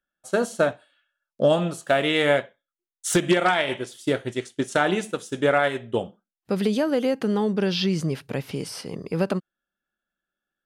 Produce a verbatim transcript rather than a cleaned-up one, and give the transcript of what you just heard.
процесса, он скорее собирает из всех этих специалистов, собирает дом. Повлияло ли это на образ жизни в профессии? И в этом